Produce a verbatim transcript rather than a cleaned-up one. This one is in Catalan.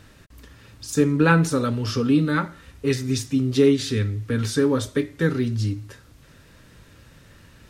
Semblants a la mussolina, es distingeixen pel seu aspecte rígid.